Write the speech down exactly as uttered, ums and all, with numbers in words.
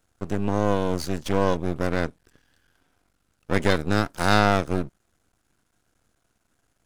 خود ما ز جا ببرد، وگرنه عقل